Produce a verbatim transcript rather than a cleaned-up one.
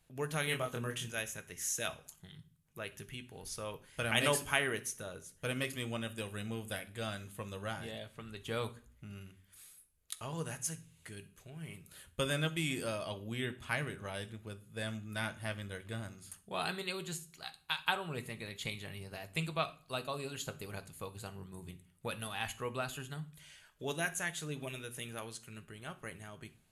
we're talking about the merchandise that they sell, hmm. like to people. So but I makes, know Pirates does. But it makes me wonder if they'll remove that gun from the ride. Yeah, from the joke. Hmm. Oh, that's a good point. But then it'll be a, a weird pirate ride with them not having their guns. Well, I mean, it would just... I, I don't really think it'd change any of that. Think about, like, all the other stuff they would have to focus on removing. What, no Astro Blasters now? Well, that's actually one of the things I was going to bring up right now.